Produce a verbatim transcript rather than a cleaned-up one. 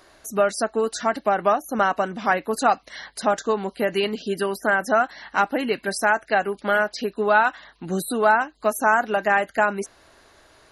वर्षको छठ पर्व समापन भएको छ। छठको मुख्य दिन हिजो साँझ आफैले प्रसादका रूपमा ठेकुवा, भुसुवा, कसार लगायतका